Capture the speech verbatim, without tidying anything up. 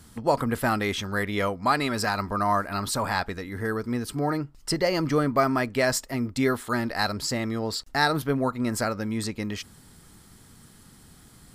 Welcome to Foundation Radio. My name is Adam Bernard, and I'm so happy that you're here with me this morning. Today, I'm joined by my guest and dear friend, Adam Samuels. Adam's been working inside of the music industry